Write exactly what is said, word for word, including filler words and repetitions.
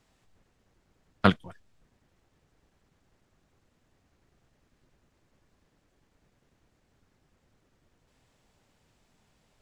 tal cual.